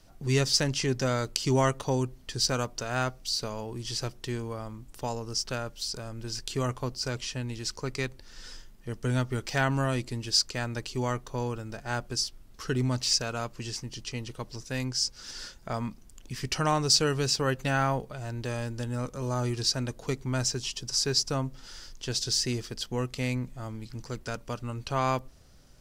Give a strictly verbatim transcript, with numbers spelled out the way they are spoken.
We have sent you the Q R code to set up the app, so you just have to um, follow the steps. Um, there's a Q R code section. You just click it. You bring up your camera. You can just scan the Q R code, and the app is pretty much set up. We just need to change a couple of things. Um, if you turn on the service right now, and, uh, and then it'll allow you to send a quick message to the system just to see if it's working. Um, you can click that button on top.